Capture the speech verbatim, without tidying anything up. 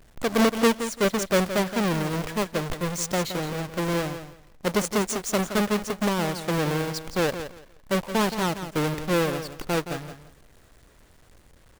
But the Macleods would have spent their honeymoon in travelling to his station in Appalooa, a distance of some hundreds of miles from the nearest port, and quite out of the Imperialist programme.